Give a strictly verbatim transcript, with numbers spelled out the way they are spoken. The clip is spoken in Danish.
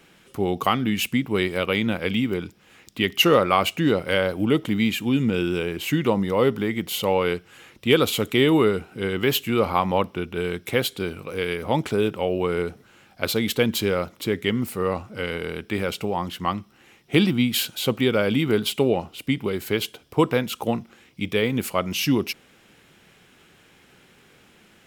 på Granlys Speedway Arena alligevel. Direktør Lars Dyr er ulykkeligvis ude med sygdom i øjeblikket, så de ellers så gæve vestjyder har måttet kaste håndklædet og altså ikke i stand til at, til at gennemføre det her store arrangement. Heldigvis så bliver der alligevel stor Speedway-fest på dansk grund i dagene fra den syvogtyvende